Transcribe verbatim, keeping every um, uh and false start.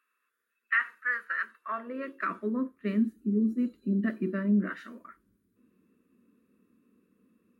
At present, only a couple of trains use it in the evening rush hour.